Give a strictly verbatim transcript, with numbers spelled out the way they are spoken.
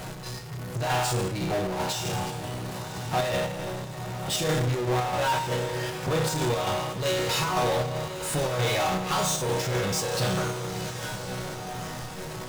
That's when people watch you. I shared with you a while back that went to uh, Lake Powell for a uh, houseboat trip in September.